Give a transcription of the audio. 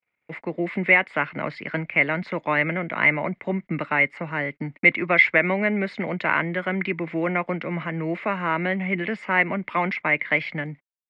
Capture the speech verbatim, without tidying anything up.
aufgerufen, Wertsachen aus ihren Kellern zu räumen und Eimer und Pumpen bereitzuhalten. Mit Überschwemmungen müssen unter anderem die Bewohner rund um Hannover, Hameln, Hildesheim und Braunschweig rechnen.